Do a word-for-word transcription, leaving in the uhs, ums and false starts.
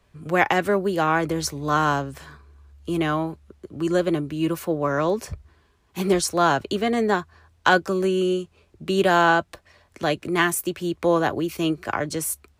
wherever we are, there's love. You know, we live in a beautiful world and there's love. Even in the ugly, beat up, like nasty people that we think are just